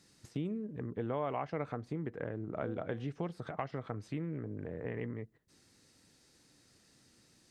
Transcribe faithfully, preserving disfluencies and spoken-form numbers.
خمسين اللي هو ال عشرة خمسين بتاع الجي فورس عشرة خمسين من يعني